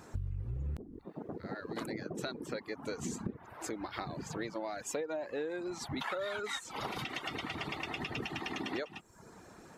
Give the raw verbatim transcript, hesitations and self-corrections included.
Alright, we're going to attempt to get this to my house. The reason why I say that is because, yep,